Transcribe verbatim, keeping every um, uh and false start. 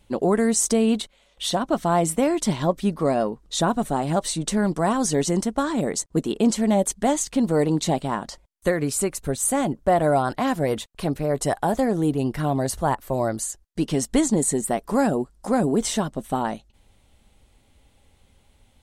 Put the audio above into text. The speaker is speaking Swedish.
orders stage, Shopify is there to help you grow. Shopify helps you turn browsers into buyers with the internet's best converting checkout. thirty-six percent better on average compared to other leading commerce platforms. Because businesses that grow, grow with Shopify.